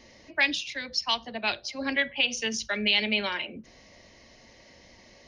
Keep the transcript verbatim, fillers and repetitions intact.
French troops halted about two hundred paces from the enemy line.